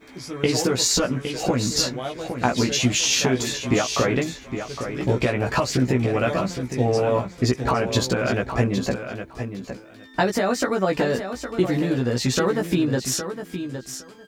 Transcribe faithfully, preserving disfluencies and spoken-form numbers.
Is there a certain point at which you should be upgrading or getting a custom thing or whatever, or is it kind of just a, an opinion thing? I would say I would start with like a, if you're new to this, you start with a theme that's